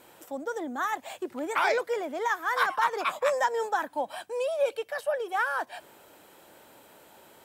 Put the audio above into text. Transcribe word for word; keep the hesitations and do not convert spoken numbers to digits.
fondo del mar y puede hacer ¡Ay! Lo que le dé la gana, padre. ¡Dame un barco! ¡Mire, qué casualidad!